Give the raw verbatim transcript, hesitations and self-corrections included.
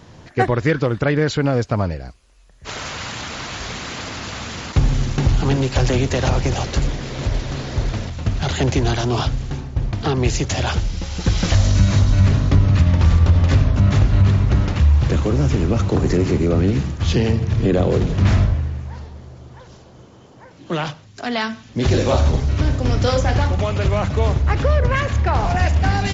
Que por cierto, el tráiler suena de esta manera. Hemendik alde egitea erabaki dut. Argentinara noa. Han bizitzera. ¿Te acuerdas del vasco que te dije que iba a venir? Sí. Era hoy. Hola. Hola. Miquel es vasco. Como todos acá. ¿Cómo anda el vasco? ¡Acur vasco! ¡Hola, está bien!